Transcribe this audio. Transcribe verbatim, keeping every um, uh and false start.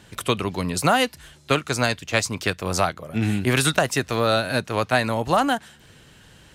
Кто другой не знает, только знают участники этого заговора. Mm-hmm. И в результате этого, этого тайного плана